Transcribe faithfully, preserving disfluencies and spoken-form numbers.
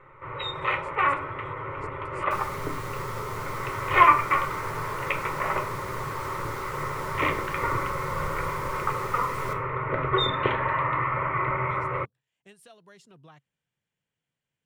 In celebration of Black